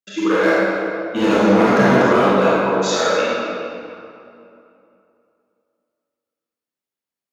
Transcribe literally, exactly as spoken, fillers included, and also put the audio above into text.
Llobregat i a la comarca natural del Montseny.